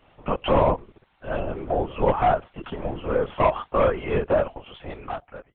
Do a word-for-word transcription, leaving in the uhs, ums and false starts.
دو تا موضوع هست. یکی موضوع ساختاریه در خصوص این مطلبی